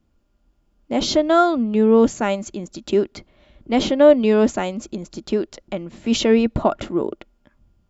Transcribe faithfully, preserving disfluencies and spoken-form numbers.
National Neuroscience Institute, National Neuroscience Institute and Fishery Port Road